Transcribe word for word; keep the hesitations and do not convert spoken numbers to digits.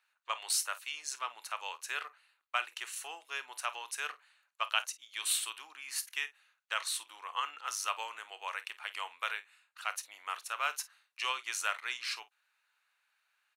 و مستفیض و متواتر، بلکه فوق متواتر و قطعی الصدوری است که در صدور آن از زبان مبارک پیامبر ختمی مرتبت جای ذره شبهه